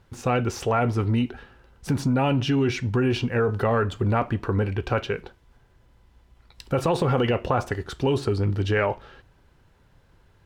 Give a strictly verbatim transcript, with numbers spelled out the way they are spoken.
inside the slabs of meat, since non-Jewish British and Arab guards would not be permitted to touch it. That's also how they got plastic explosives into the jail.